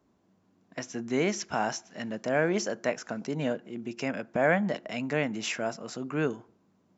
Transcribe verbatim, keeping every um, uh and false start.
as the days passed and the terrorist attacks continued it became apparent that anger and distrust also grew